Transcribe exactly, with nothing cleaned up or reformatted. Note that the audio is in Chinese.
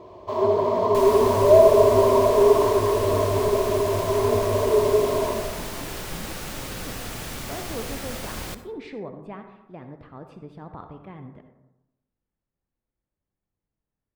我就在想，一定是我们家两个淘气的小宝贝干的。